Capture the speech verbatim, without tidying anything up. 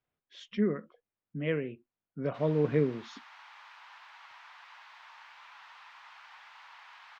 Stuart, Mary: The Hollow Hills.